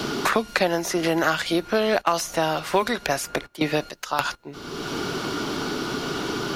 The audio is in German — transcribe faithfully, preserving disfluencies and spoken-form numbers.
Können Sie den Archipel aus der Vogelperspektive betrachten?